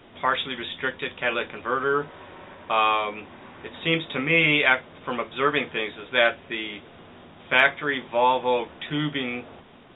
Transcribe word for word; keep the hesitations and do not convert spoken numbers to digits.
partially restricted catalytic converter. Um, it seems to me, from observing things, is that the factory Volvo tubing